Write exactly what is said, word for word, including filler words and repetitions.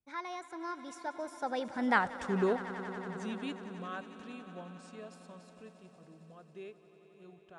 मेघालयसँग विश्वको सबैभन्दा ठुलो जीवित मातृवंशीय संस्कृतिहरू मध्ये एउटा